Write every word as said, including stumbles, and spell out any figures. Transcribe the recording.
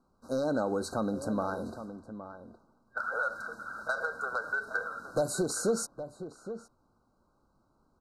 Anna was coming to mind. Coming to mind. That's actually my sister. That's your sister. That's your sister.